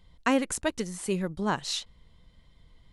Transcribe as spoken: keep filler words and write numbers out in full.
I had expected to see her blush.